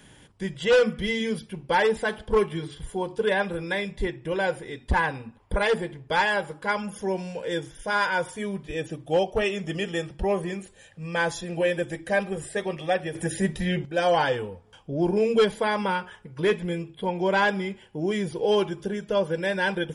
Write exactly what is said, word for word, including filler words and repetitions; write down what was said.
The G M B used to buy such produce for three hundred ninety dollars a ton. Private buyers come from as far afield as Gokwe in the Midlands province, Masvingo in the country's second largest city, Bulawayo. Urungwe farmer Gladman Tsongorani, who is owed three thousand nine hundred